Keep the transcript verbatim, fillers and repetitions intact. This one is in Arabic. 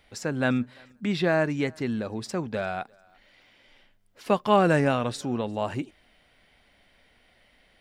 وسلم بجارية له سوداء، فقال: يا رسول الله،